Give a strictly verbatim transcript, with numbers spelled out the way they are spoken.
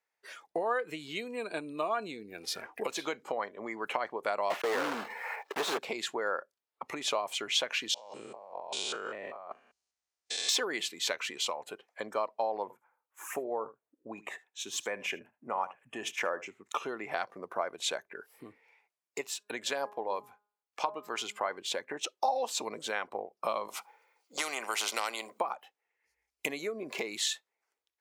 Or the union and non-union sectors. Well, it's a good point, and we were talking about that off air. Mm. This is a case where a police officer sexually assaulted, uh, seriously sexually assaulted, and got all of four week suspension, not discharge, which would clearly happen in the private sector. Hmm. It's an example of public versus private sector. It's also an example of union versus non-union. But in a union case,